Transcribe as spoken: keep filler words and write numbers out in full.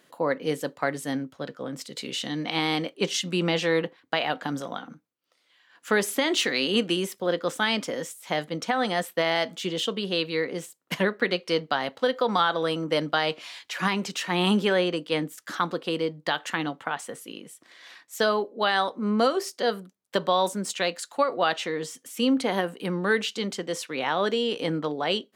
court is a partisan political institution, and it should be measured by outcomes alone. For a century, these political scientists have been telling us that judicial behavior is better predicted by political modeling than by trying to triangulate against complicated doctrinal processes. So while most of the balls and strikes court watchers seem to have emerged into this reality in the light